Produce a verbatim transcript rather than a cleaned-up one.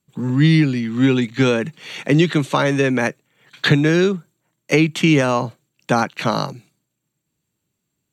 really, really good. And you can find them at canoe A T L dot com.